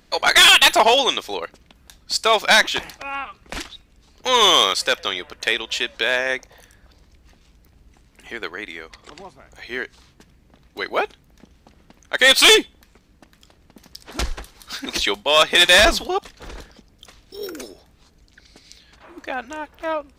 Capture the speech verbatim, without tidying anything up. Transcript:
Oh my god, that's a hole in the floor. Stealth action. Uh, stepped on your potato chip bag. I hear the radio. What was that? I hear it. Wait, what? I can't see! It's your bald-headed ass whoop. Ooh. You got knocked out.